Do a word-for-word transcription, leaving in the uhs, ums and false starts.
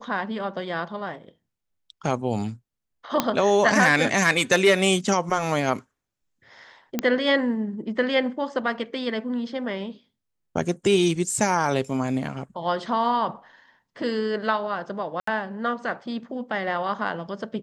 ค้าที่ออโตยาเท่าไหร่ ครับผมแล้วแต่อาหารถ้าเกิดอาหารอิตาเลียนนี่ชอบบ้างไหมครับอิตาเลียนอิตาเลียนพวกสปาเกตตี้อะไรพวกนี้ใช่ไหม สปาเกตตี้พิซซ่าอะไรประมาณเนี้ยครับอ๋อชอบคือเราอ่ะจะบอกว่านอกจากที่พูดไปแล้วอะค่ะเราก็จะไป